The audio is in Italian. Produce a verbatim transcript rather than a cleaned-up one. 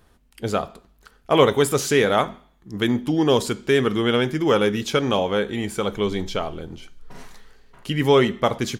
Esatto. Allora, questa sera, ventuno settembre duemilaventidue alle diciannove, inizia la Closing Challenge. Chi di voi parteciperà